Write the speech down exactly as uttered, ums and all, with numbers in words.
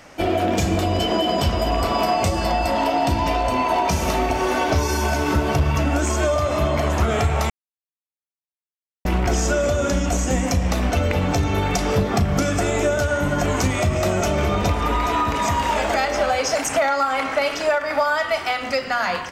Congratulations, Caroline. Thank you, everyone, and good night.